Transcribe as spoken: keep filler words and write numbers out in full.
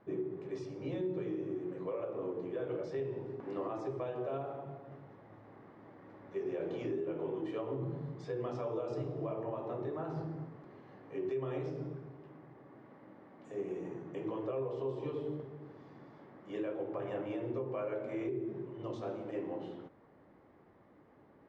de crecimiento y de mejorar la productividad de lo que hacemos. Nos hace falta, desde aquí, desde la conducción, ser más audaces y jugarnos bastante más. El tema es eh, encontrar los socios y el acompañamiento para que nos animemos.